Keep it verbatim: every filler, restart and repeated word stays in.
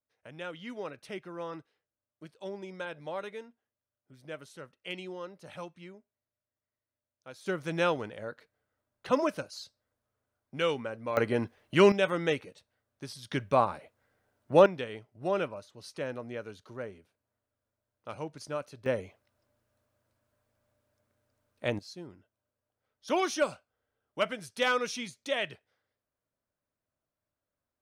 And now you want to take her on with only Madmartigan, who's never served anyone to help you? I serve the Nelwyn, Eric. Come with us. No, Madmartigan, you'll never make it. This is goodbye. One day, one of us will stand on the other's grave. I hope it's not today. And soon. Sorsha! Weapons down or she's dead!